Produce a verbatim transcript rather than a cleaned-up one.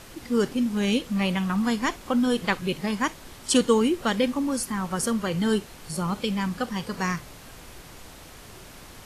Thừa Thiên Huế, ngày nắng nóng gay gắt, có nơi đặc biệt gay gắt. Chiều tối và đêm có mưa rào và dông vài nơi, gió Tây Nam cấp hai, cấp ba.